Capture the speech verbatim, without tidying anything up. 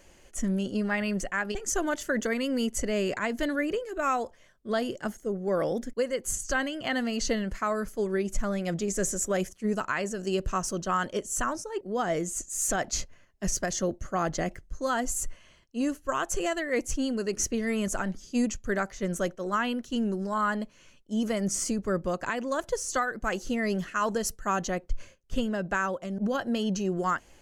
To meet you. My name's Abby. Thanks so much for joining me today. I've been reading about Light of the World with its stunning animation and powerful retelling of Jesus's life through the eyes of the Apostle John. It sounds like was such a special project. Plus, you've brought together a team with experience on huge productions like The Lion King, Mulan, even Superbook. I'd love to start by hearing how this project came about and what made you want